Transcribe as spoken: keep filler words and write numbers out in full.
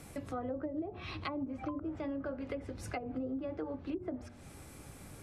Follow कर ले। And जिसने भी चैनल को अभी तक सब्सक्राइब नहीं किया तो वो प्लीज़ सब्सक्राइब